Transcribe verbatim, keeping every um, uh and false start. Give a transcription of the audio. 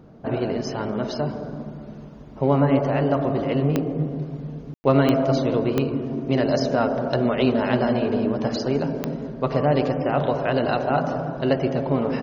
به الإنسان نفسه هو ما يتعلق بالعلم وما يتصل به من الأسباب المعينة على نيله وتحصيله، وكذلك التعرف على الآفات التي تكون